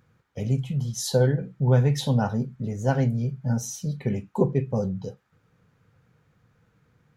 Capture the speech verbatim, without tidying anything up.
Elle étudie seule ou avec son mari les araignées ainsi que les copépodes.